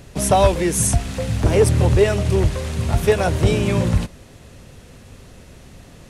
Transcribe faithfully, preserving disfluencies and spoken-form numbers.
Salves a Expo Bento, a Fenavinho,